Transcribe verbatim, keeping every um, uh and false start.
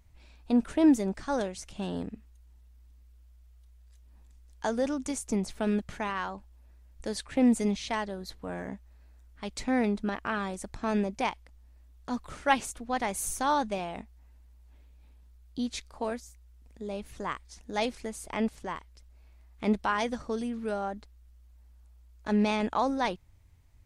in crimson colours came. A little distance from the prow those crimson shadows were. I turned my eyes upon the deck. O Christ, what I saw there! Each corse lay flat, lifeless and flat, and by the holy rood a man all light